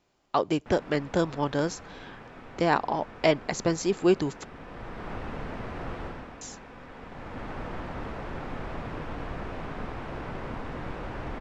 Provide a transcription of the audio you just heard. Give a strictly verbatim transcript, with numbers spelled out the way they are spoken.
outdated mental models. They are all an expensive way to